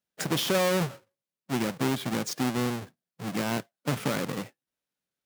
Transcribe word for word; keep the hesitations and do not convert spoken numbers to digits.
to the show. We got Bruce, we got Steven, we got a Friday.